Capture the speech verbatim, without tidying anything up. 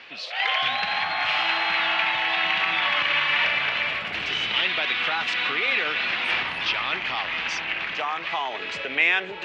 Designed by the craft's creator, John Collins. John Collins, the man who